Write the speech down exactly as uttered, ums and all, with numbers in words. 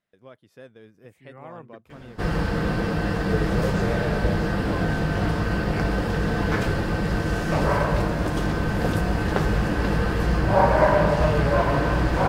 Like you said, there's a headline by plenty of...